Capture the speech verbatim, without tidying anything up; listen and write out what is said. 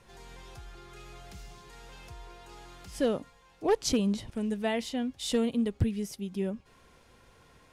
So, what changed from the version shown in the previous video?